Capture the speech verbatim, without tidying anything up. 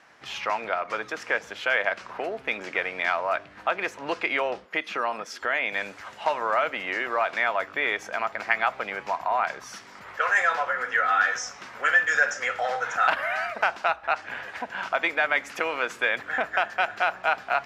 stronger, but it just goes to show you how cool things are getting now. Like, I can just look at your picture on the screen and hover over you right now like this, and I can hang up on you with my eyes. Don't hang up on me with your eyes. Women do that to me all the time. I think that makes two of us then.